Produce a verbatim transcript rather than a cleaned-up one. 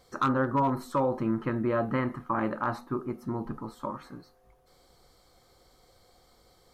undergone salting can be identified as to its multiple sources.